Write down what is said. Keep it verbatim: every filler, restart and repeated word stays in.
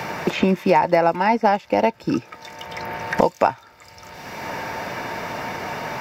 Eu tinha enfiado ela mais, acho que era aqui. Opa!